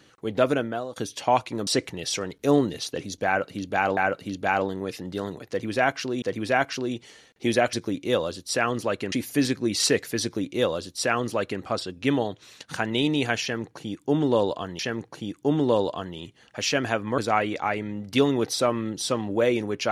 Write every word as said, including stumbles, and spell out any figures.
When David HaMelech is talking of sickness or an illness that he's battle he's battle he's battling with and dealing with, that he was actually that he was actually he was actually ill, as it sounds like in physically sick, physically ill, as it sounds like in Pasuk Gimel, Chaneni Hashem ki umlol ani, Hashem ki umlol ani, Hashem have mercy. I I'm dealing with some some way in which I